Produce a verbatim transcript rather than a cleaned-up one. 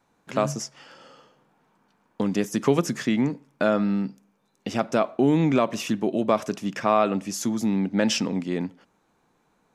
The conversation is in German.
Classes. Mhm. Und jetzt die Kurve zu kriegen, ähm, ich habe da unglaublich viel beobachtet, wie Karl und wie Susan mit Menschen umgehen.